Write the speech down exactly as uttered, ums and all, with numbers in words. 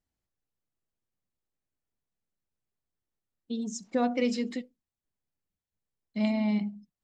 Isso, porque eu acredito, é,